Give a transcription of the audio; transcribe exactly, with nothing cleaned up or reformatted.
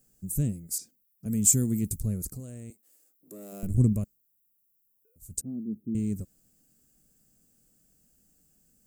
things. I mean, sure, we get to play with clay, but what about photography, the